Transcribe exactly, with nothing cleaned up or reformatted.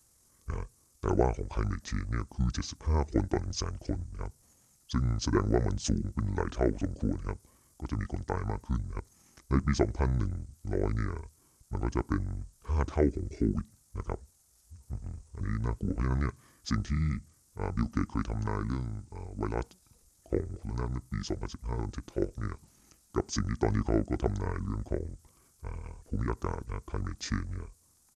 นะแต่ว่าของ climate change เนี่ยคือเจ็ดสิบห้าคนต่อหนึ่งแสนคนนะครับซึ่งแสดงว่ามันสูงเป็นหลายเท่าสมควรครับก็จะมีคนตายมากขึ้นนะครับในปีสองพันหนึ่งร้อยเนี่ยมันก็จะเป็นห้าเท่าของโควิดนะครับอันนี้น่ากลัวเพราะฉะนั้นเนี่ยสิ่งที่บิลเกตเคยทำนายเรื่องไวรัสของโคโรนาในปีสองพันสิบห้าเท็ดทอล์กเนี่ยกับสิ่งที่ตอนนี้เขาก็ทำนายเรื่องของภูมิอากาศนะ climate change เนี่ย